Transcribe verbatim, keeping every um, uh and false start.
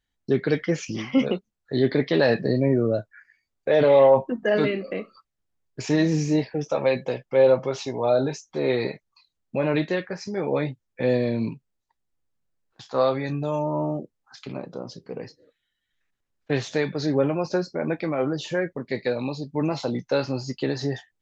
Yo creo que sí, yo creo que la neta, ahí no hay duda. Pero, pues, Totalmente. sí, sí, sí, justamente, pero pues igual, este, bueno, ahorita ya casi me voy. Em, estaba viendo, es que la neta no sé qué hora es. Este, pues igual no me estoy esperando que me hable Shrek porque quedamos ir por unas salitas, no sé si quieres ir.